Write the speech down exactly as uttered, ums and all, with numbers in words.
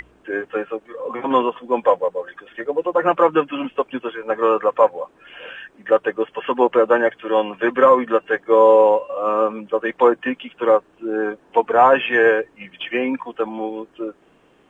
to jest ogromną zasługą Pawła Pawlikowskiego, bo to tak naprawdę w dużym stopniu też jest nagroda dla Pawła. I dla tego sposobu opowiadania, który on wybrał i dla tego, um, dla tej poetyki, która w obrazie i w dźwięku temu